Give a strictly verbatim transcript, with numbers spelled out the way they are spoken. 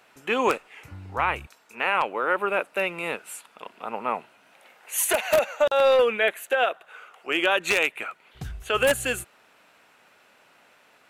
Do it right now, wherever that thing is. I don't, I don't know. So next up, we got Jacob. So this is